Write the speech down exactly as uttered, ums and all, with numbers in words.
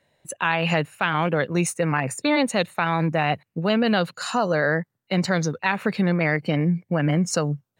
I had found, or at least in my experience, had found that women of color, in terms of African American women, so